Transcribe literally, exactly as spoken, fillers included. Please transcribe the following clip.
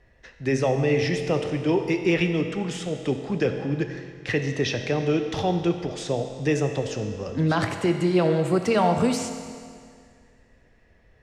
Désormais, Justin Trudeau et Erin O'Toole sont au coude à coude, crédités chacun de trente-deux pour cent des intentions de vote. Marc Tédé ont voté en Russie.